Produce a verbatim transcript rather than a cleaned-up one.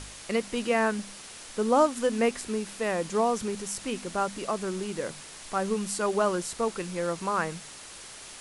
and it began, "The love that makes me fair draws me to speak about the other leader, by whom so well is spoken here of mine.